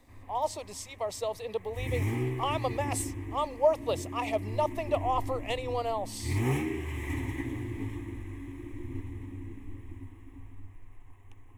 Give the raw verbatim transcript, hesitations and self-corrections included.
also deceive ourselves into believing, I'm a mess, I'm worthless, I have nothing to offer anyone else.